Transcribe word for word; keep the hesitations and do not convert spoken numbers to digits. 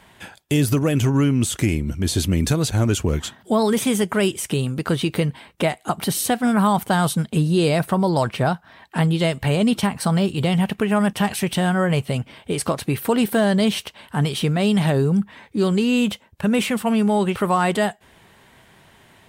is the rent-a-room scheme, Missus Mean. Tell us how this works. Well, this is a great scheme because you can get up to seven and a half thousand a year from a lodger, and you don't pay any tax on it. You don't have to put it on a tax return or anything. It's got to be fully furnished, and it's your main home. You'll need permission from your mortgage provider.